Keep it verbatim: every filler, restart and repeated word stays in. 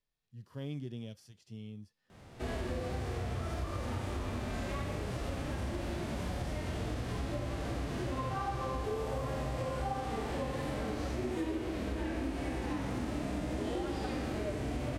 Ukraine getting F sixteens.